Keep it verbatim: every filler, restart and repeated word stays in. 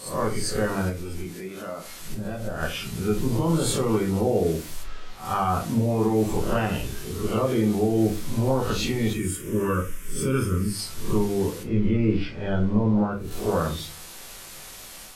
or experimenting with big data in that direction, that would not necessarily involve uh, more role for planning. It would rather involve more opportunities for citizens to engage in non-market forums.